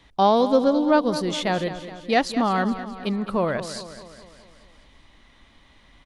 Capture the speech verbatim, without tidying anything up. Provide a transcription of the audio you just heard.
All the little Ruggleses shouted, "Yes, marm," in chorus.